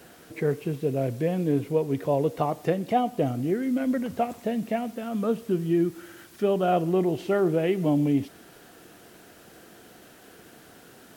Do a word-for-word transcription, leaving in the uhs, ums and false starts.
churches that I've been is what we call a top ten countdown. Do you remember the top ten countdown? Most of you filled out a little survey when we